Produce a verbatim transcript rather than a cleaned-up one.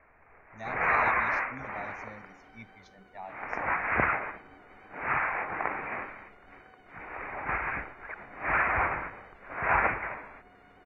lernte er die Spielweise des Friedrichstern-Theaters kennen.